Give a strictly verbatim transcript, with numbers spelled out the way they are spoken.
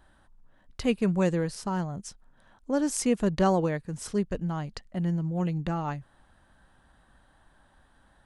Take him where there is silence. Let us see if a Delaware can sleep at night and in the morning die."